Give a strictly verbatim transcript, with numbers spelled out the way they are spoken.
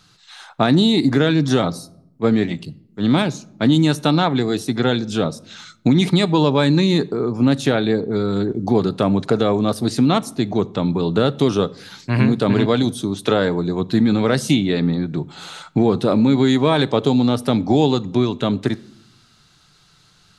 Они играли джаз в Америке, понимаешь? Они, не останавливаясь, играли джаз. У них не было войны в начале э, года, там вот когда у нас восемнадцатый год там был, да, тоже uh-huh, мы там uh-huh. революцию устраивали, вот именно в России я имею в виду. Вот, а мы воевали, потом у нас там голод был, там три